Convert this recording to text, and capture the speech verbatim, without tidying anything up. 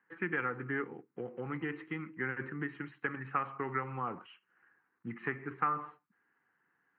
herhalde bir onu geçkin yönetim bilişim sistemi lisans programı vardır. Yüksek lisans